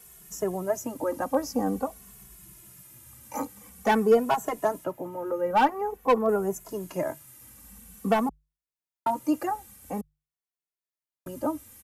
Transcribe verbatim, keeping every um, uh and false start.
segundo el cincuenta por ciento. También va a ser tanto como lo de baño como lo de skincare. Vamos a náutica en